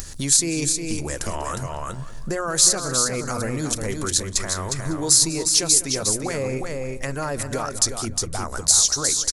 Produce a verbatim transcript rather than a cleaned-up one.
You see, he went on, there are seven or eight other newspapers in town who will see it just the other way, and I've got to keep the balance straight.